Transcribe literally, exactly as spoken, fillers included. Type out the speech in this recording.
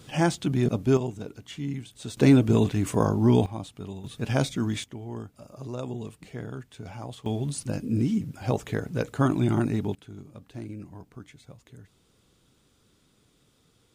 It has to be a bill that achieves sustainability for our rural hospitals. It has to restore a level of care to households that need health care, that currently aren't able to obtain or purchase health care.